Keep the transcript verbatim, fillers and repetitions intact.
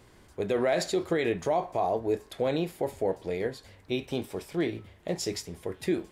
With the rest, you'll create a drop pile with twenty for four players, eighteen for three, and sixteen for two.